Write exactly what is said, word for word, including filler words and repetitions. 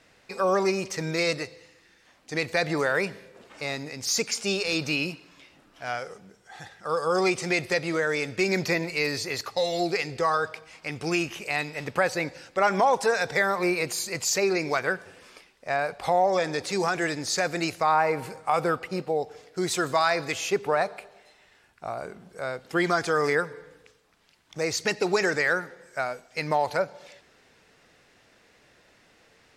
Early to mid to mid-February in, in sixty A D, uh, or early to mid-February in Binghamton is is cold and dark and bleak and, and depressing. But on Malta, apparently, it's it's sailing weather. Uh, Paul and the two hundred seventy-five other people who survived the shipwreck uh, uh, three months earlier, they spent the winter there uh, in Malta.